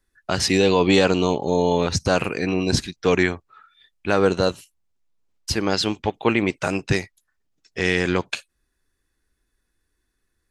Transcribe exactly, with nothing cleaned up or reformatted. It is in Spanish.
así de gobierno o estar en un escritorio, la verdad se me hace un poco limitante eh, lo que